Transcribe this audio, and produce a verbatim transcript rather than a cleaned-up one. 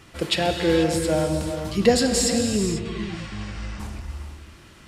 The chapter is, um, he doesn't seem